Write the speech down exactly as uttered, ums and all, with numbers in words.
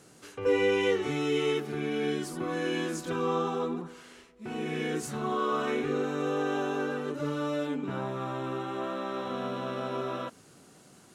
Believe his wisdom is higher.